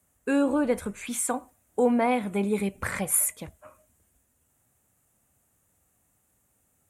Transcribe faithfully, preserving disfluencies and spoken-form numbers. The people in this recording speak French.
Heureux d'être puissant, Homère délirait presque.